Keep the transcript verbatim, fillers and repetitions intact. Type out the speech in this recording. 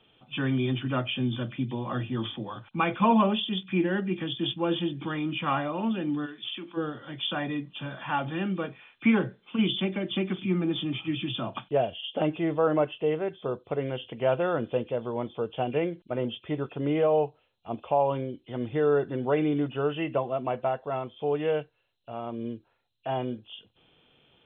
during the introductions that people are here for. My co-host is Peter because this was his brainchild, and we're super excited to have him. But Peter, please take a, take a few minutes and introduce yourself. Yes, thank you very much, David, for putting this together, and thank everyone for attending. My name is Peter Camille. I'm calling him here in rainy New Jersey. Don't let my background fool you. Um, and